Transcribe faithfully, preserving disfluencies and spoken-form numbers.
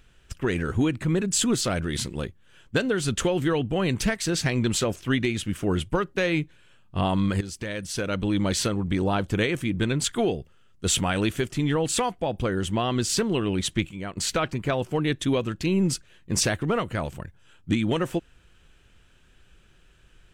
grader who had committed suicide recently. Then there's a twelve-year-old boy in Texas, hanged himself three days before his birthday. Um, his dad said, I believe my son would be alive today if he had been in school. The smiley fifteen-year-old softball player's mom is similarly speaking out in Stockton, California. Two other teens in Sacramento, California. The wonderful...